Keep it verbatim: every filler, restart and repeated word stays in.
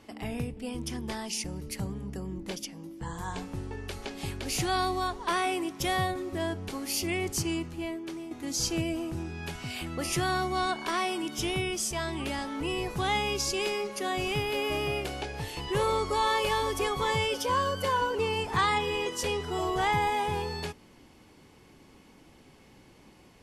耳边唱那首冲动的惩罚。我说我爱你真的不是欺骗你的心，我说我爱你只想让你回心转意。如果有天会找到你爱已经枯萎，